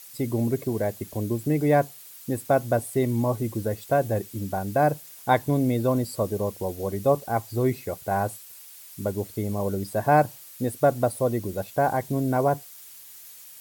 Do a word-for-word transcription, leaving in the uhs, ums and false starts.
گمرک ولایت کندوز میگوید نسبت به سه ماه گذشته در این بندر اکنون میزان صادرات و واردات افزایش یافته است. به گفته مولوی سحر نسبت به سال گذشته اکنون نود